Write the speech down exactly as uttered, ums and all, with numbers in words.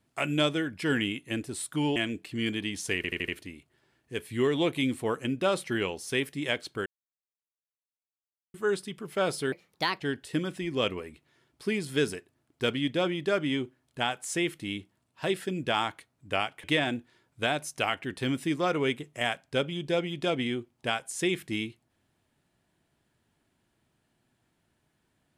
Another journey into school and community safety. If you're looking for industrial safety expert, University Professor Doctor Timothy Ludwig, please visit w w w dot safety dash doc dot com. Again, that's Doctor Timothy Ludwig at w w w dot safety